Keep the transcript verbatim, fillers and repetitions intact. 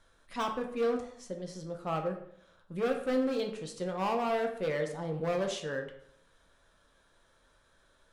"Copperfield," said Missus Micawber, "of your friendly interest in all our affairs I am well assured.